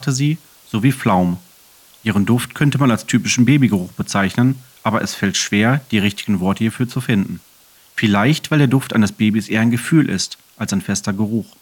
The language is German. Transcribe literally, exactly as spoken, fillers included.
sie, sowie Pflaumen. Ihren Duft könnte man als typischen Babygeruch bezeichnen, aber es fällt schwer, die richtigen Worte hierfür zu finden. Vielleicht, weil der Duft eines Babys eher ein Gefühl ist, als ein fester Geruch.